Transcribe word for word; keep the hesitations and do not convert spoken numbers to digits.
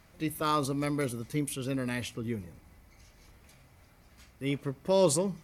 fifty thousand members of the Teamsters International Union. The proposal